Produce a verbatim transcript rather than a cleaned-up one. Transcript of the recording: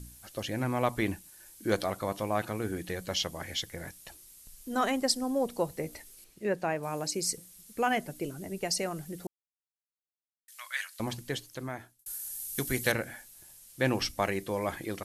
Tosiaan nämä Lapin yöt alkavat olla aika lyhyitä jo tässä vaiheessa kevättä. No entäs nuo muut kohteet yötaivaalla, siis planeettatilanne, mikä se on nyt? No ehdottomasti tietysti tämä Jupiter-Venus-pari tuolla ilta